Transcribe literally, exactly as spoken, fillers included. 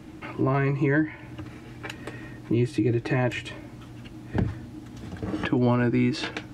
line here needs to get attached to one of these